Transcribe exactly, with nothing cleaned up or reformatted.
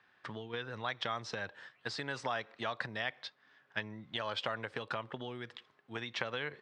comfortable with. And like John said, as soon as like y'all connect and y'all are starting to feel comfortable with with each other,